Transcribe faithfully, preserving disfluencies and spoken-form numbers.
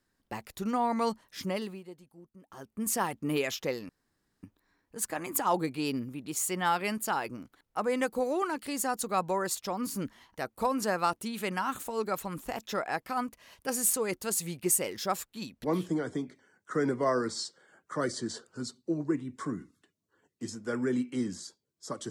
Back to normal, schnell wieder die guten alten Zeiten herstellen. Das kann ins Auge gehen, wie die Szenarien zeigen. Aber in der Corona-Krise hat sogar Boris Johnson, der konservative Nachfolger von Thatcher, erkannt, dass es so etwas wie Gesellschaft gibt. One thing I think coronavirus crisis has already proved is that there really is such a